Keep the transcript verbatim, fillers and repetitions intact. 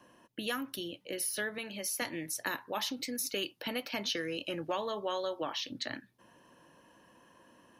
Bianchi is serving his sentence at Washington State Penitentiary in Walla Walla, Washington.